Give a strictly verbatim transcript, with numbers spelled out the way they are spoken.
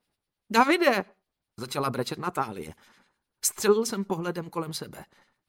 Davide, začala brečet Natálie. Střelil jsem pohledem kolem sebe.